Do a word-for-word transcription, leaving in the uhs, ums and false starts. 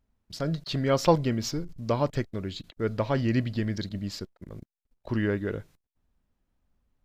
Sence kimyasal gemisi daha teknolojik ve daha yeni bir gemidir gibi hissettim ben Kuruyo'ya göre.